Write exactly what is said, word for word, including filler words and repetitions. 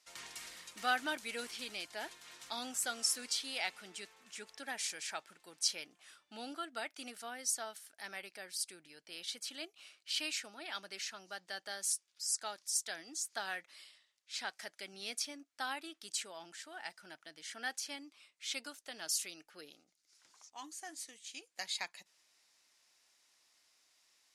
বার্মার বিরোধী নেতা অং সাং সুচি এখন যুক্তরাষ্ট্র সফর করছেন। মঙ্গলবার তিনি ভয়েস অফ আমেরিকার স্টুডিওতে এসেছিলেন। সেই সময় আমাদের সংবাদদাতা স্কট স্টার্নস তার সাক্ষাৎকার নিয়েছেন। তারই কিছু অংশ এখন আপনাদের শোনাচ্ছেন শেগুফতা নাসরিন কুইন। অং সান সুচি তার সাক্ষাৎ